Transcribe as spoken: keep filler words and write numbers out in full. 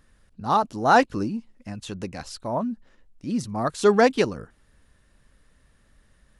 "Not likely," answered the Gascon. "These marks are regular."